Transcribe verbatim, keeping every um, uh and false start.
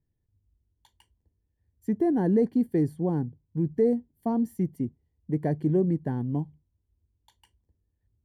site na Lekki Phase one rute Farm City dị ka kilomita anọ.